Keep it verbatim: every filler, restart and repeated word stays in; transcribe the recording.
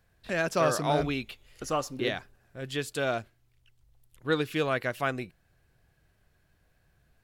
Yeah, that's awesome. All man. week. That's awesome, dude. Yeah, I just uh, really feel like I finally